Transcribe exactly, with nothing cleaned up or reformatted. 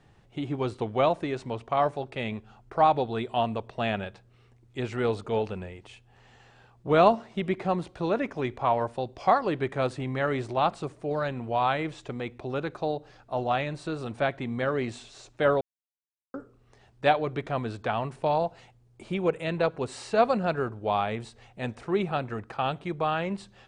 He, he was the wealthiest, most powerful king probably on the planet, Israel's golden age. Well, he becomes politically powerful partly because he marries lots of foreign wives to make political alliances. In fact, he marries Pharaoh. That would become his downfall. He would end up with seven hundred wives and three hundred concubines